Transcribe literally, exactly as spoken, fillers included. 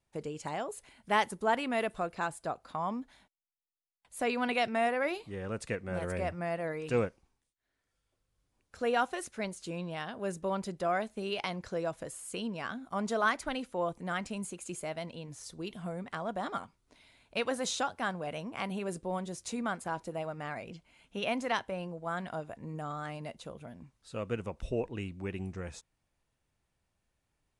for details. That's bloody murder podcast dot com. So you want to get murdery? Yeah, let's get murdery. Let's get murdery. Do it. Cleophas Prince Junior was born to Dorothy and Cleophas Senior on July twenty-fourth, nineteen sixty-seven in Sweet Home, Alabama. It was a shotgun wedding and he was born just two months after they were married. He ended up being one of nine children. So a bit of a portly wedding dress.